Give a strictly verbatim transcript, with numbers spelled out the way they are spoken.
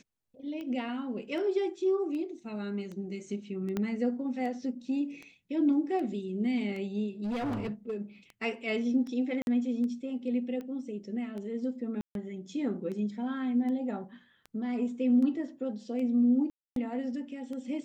Que legal. Eu já tinha ouvido falar mesmo desse filme, mas eu confesso que eu nunca vi, né? E, e é, um- é- a, a gente, infelizmente, a gente tem aquele preconceito, né? Às vezes o filme é mais antigo, a gente fala, ai, não é legal. Mas tem muitas produções muito melhores do que essas